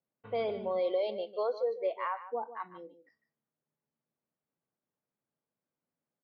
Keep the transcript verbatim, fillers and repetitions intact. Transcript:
del modelo de negocios de Aqua America.